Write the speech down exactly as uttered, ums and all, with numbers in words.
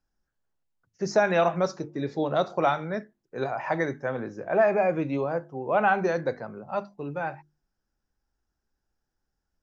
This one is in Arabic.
في ثانيه اروح ماسك التليفون ادخل على النت، الحاجه دي بتتعمل ازاي، الاقي بقى فيديوهات، وانا عندي عده كامله ادخل بقى